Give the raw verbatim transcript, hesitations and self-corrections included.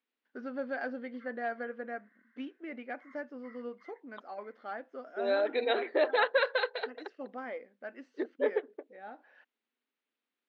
Also, we we also wirklich, wenn der wenn wenn der Beat mir die ganze Zeit so so so so Zucken ins Auge treibt, so, Ja, äh, genau. dann ist vorbei. Dann ist zu viel, ja?